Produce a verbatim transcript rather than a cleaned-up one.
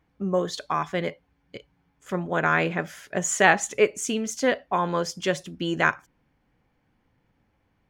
most often, it, it, from what I have assessed, it seems to almost just be that